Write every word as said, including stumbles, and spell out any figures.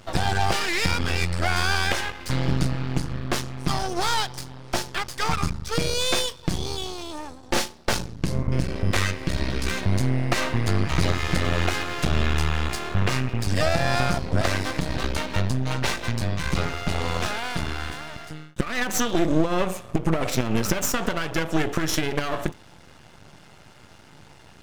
They don't hear me cry. So what I'm gonna do? Yeah, baby. I absolutely love the production on this. That's something I definitely appreciate now.